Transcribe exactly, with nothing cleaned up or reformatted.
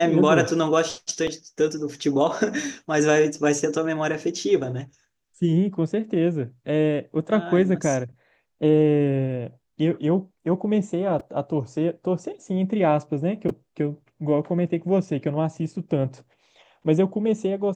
embora tu não goste tanto, tanto do futebol, mas vai, vai ser a tua memória afetiva, né? Sim, com certeza. É, outra Ai, coisa, mas. cara, é, eu, eu, eu comecei a, a torcer, torcer sim, entre aspas, né? Que eu, que eu, igual eu comentei com você, que eu não assisto tanto. Mas eu comecei a